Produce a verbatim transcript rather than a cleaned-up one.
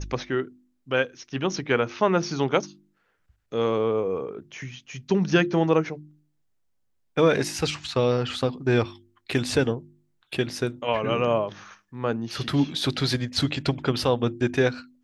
C'est parce que bah, ce qui est bien, c'est qu'à la fin de la saison quatre, euh, tu, tu tombes directement dans l'action. Ah ouais, et c'est ça, je trouve ça, je trouve ça, d'ailleurs, quelle scène, hein. Quelle scène. Oh là là, pff, Surtout, magnifique. surtout Zenitsu qui tombe comme ça en mode déter.